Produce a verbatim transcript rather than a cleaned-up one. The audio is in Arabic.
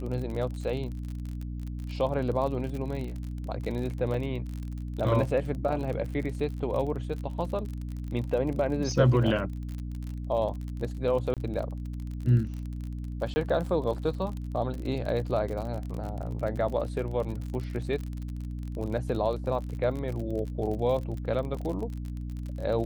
نزل مية وتسعين، الشهر اللي بعده نزلوا مية، بعد كده نزل تمانين. لما اه الناس عرفت بقى ان هيبقى فيه ريست واول ريست حصل من تمانين بقى نزل سابوا تلاتين ألف. اللعب. اه ناس كتير قوي سابت اللعبة. مم. فالشركة عرفت غلطتها فعملت ايه، قالت لا يا جدعان احنا هنرجع بقى سيرفر مفيهوش ريست، والناس اللي عاوزة تلعب تكمل وخروجات والكلام ده كله، آه،